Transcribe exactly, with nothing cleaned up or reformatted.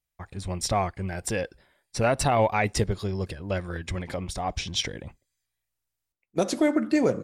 is one stock and that's it. So that's how I typically look at leverage when it comes to options trading. That's a great way to do it.